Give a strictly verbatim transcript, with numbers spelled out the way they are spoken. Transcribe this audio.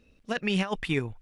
Let me help you.